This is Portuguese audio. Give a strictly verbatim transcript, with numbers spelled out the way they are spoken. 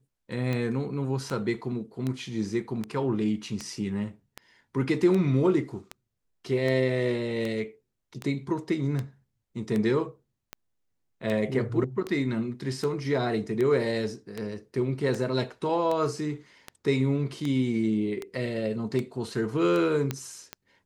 É, não, não vou saber como, como te dizer como que é o leite em si, né? Porque tem um môlico que é que tem proteína, entendeu? É, que é pura Uhum. proteína, nutrição diária, entendeu? É, é, tem um que é zero lactose, tem um que é, não tem conservantes,